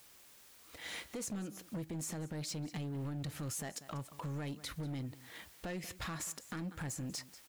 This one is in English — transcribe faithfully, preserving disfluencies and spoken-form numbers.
This month we've been celebrating a wonderful set of great women, both past and present,